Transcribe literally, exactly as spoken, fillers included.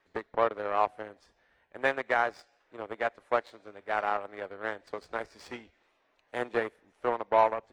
a big part of their offense. And then the guys, you know, they got deflections and they got out on the other end. So it's nice to see N J throwing the ball up to